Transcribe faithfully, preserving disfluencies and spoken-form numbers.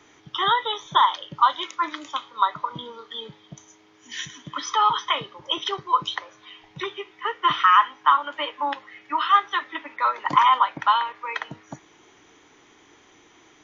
Can I just say, I did bring stuff in my Courtney review. Star Stable, if you're watching this, flip it, put the hands down a bit more. Your hands don't flip and go in the air like bird wings.